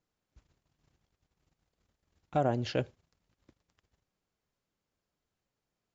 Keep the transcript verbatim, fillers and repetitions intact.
а раньше